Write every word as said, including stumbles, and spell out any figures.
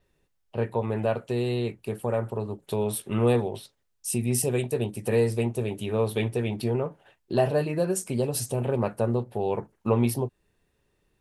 recomendarte que fueran productos nuevos. Si dice dos mil veintitrés, dos mil veintidós, dos mil veintiuno, la realidad es que ya los están rematando por lo mismo.